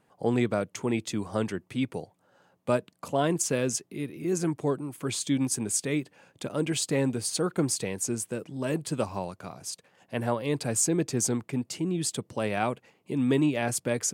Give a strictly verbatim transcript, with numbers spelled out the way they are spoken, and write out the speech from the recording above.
only about twenty-two hundred people. But Klein says it is important for students in the state to understand the circumstances that led to the Holocaust and how anti-Semitism continues to play out in many aspects